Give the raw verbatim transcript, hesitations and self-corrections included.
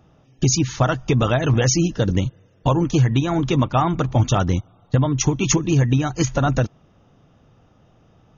किसी फर्क के बगैर वैसी ही कर दें और उनकी हड्डियां उनके मकाम पर पहुंचा दें। जब हम छोटी छोटी हड्डियां इस तरह तर